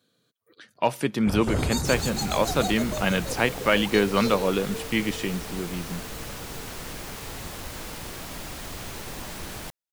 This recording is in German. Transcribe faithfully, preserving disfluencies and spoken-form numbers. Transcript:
Oft wird dem so Gekennzeichneten außerdem eine zeitweilige Sonderrolle im Spielgeschehen zugewiesen.